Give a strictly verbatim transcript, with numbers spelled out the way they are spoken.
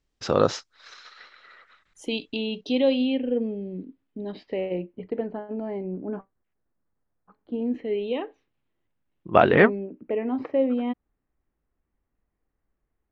Sabrás. Sí, y quiero ir, mm, no sé, estoy pensando en unos quince días, Vale. em, pero no sé bien